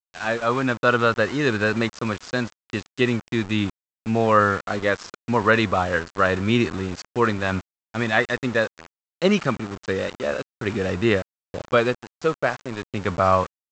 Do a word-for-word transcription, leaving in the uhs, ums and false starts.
I, I wouldn't have thought about that either, but that makes so much sense. Just getting to the more, I guess, more ready buyers, right, immediately, and supporting them. I mean, I, I think that any company would say, yeah, that's a pretty good idea. But it's so fascinating to think about